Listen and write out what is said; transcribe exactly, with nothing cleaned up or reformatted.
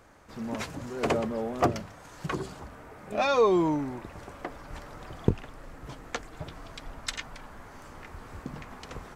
Some more. There's got no one. Oh!